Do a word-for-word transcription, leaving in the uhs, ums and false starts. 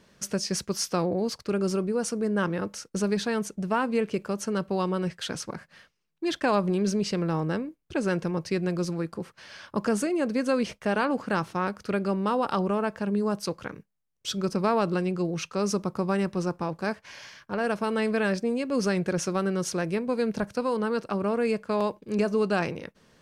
stać się spod stołu, z którego zrobiła sobie namiot, zawieszając dwa wielkie koce na połamanych krzesłach. Mieszkała w nim z misiem Leonem, prezentem od jednego z wujków. Okazyjnie odwiedzał ich karaluch Rafa, którego mała Aurora karmiła cukrem. Przygotowała dla niego łóżko z opakowania po zapałkach, ale Rafa najwyraźniej nie był zainteresowany noclegiem, bowiem traktował namiot Aurory jako jadłodajnię.